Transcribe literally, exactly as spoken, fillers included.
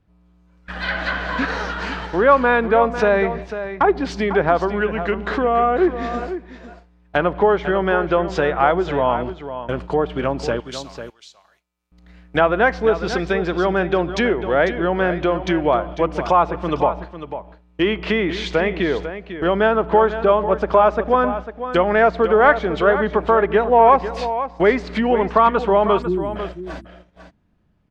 Real men don't say, I just need to have a really good cry. And of course, real men don't say, I was wrong. And of course, we don't say, we're sorry. Now, the next list is some things that real men don't do, right? Real men don't do what? What's the classic from the book? Eat quiche, thank you. Real men, of course, don't, what's the classic one? Don't ask for directions, right? We prefer to get lost, waste fuel, and promise we're almost...